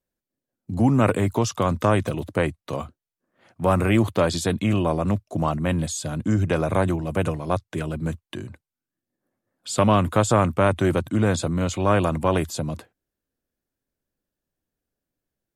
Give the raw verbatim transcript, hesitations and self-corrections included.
Gunnar ei koskaan taitellut peittoa, vaan riuhtaisi sen illalla nukkumaan mennessään yhdellä rajulla vedolla lattialle möttyyn. Samaan kasaan päätyivät yleensä myös Lailan valitsemat